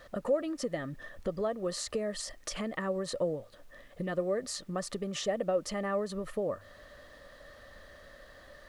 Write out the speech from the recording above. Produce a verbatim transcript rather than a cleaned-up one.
According to them, the blood was scarce ten hours old. In other words, must have been shed about ten hours before.